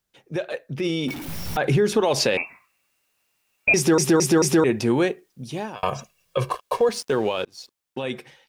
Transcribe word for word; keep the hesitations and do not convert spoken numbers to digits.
The the uh, here's what I'll say. Is there is there is there is there to do it? Yeah, of course there was. Like